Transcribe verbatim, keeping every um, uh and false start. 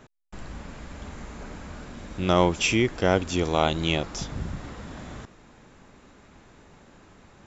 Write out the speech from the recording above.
научи как дела нет